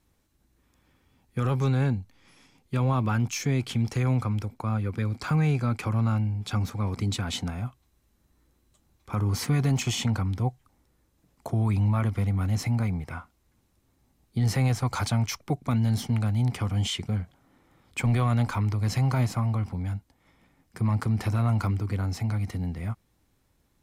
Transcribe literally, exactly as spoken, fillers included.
여러분은 영화 만추의 김태용 감독과 여배우 탕웨이가 결혼한 장소가 어딘지 아시나요? 바로 스웨덴 출신 감독 고 잉마르 베리만의 생가입니다. 인생에서 가장 축복받는 순간인 결혼식을 존경하는 감독의 생가에서 한 걸 보면 그만큼 대단한 감독이라는 생각이 드는데요.